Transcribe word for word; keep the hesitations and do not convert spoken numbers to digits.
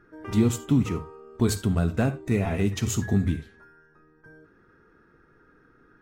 Dios tuyo, pues tu maldad te ha hecho sucumbir.